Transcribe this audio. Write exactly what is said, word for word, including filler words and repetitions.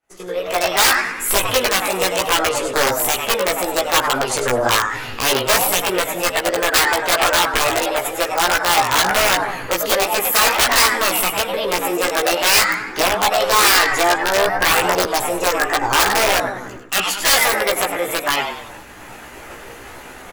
Stimulate करेगा second messenger के formation को, सेकंड मैसेंजर का फॉर्मेशन होगा। एंड दस सेकंड मैसेंजर कभी तुम्हें बात क्या होगा, प्राइमरी मैसेंजर कौन होता है, हार्मोन, उसकी वजह से साइटोप्लाज्म में सेकेंडरी मैसेंजर बनेगा। क्या बनेगा, जब प्राइमरी मैसेंजर मतलब हार्मोन एक्स्ट्रा सेलुलर रिसेप्टर से बाइंड